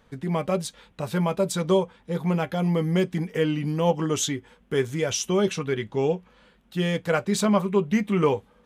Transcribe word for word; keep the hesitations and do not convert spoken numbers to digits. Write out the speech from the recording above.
ζητήματά της, τα θέματά της. Εδώ έχουμε να κάνουμε με την ελληνόγλωση παιδεία στο εξωτερικό και κρατήσαμε αυτό τον τίτλο